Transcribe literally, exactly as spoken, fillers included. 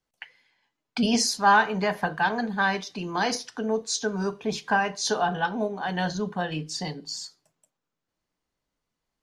Dies war in der Vergangenheit die meistgenutzte Möglichkeit zur Erlangung einer Superlizenz.